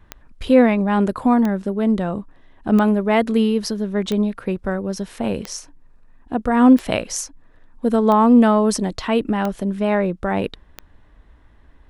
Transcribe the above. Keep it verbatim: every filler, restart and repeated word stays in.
Peering round the corner of the window, among the red leaves of the Virginia creeper was a face. A brown face, with a long nose and a tight mouth and very bright.